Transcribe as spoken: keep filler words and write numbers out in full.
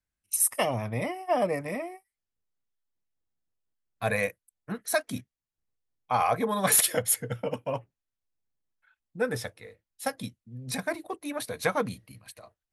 ですからね、あれね。あれ、んさっき、あ、揚げ物が好きなんですよ。何でしたっけさっき、じゃがりこって言いましたじゃがビーって言いました？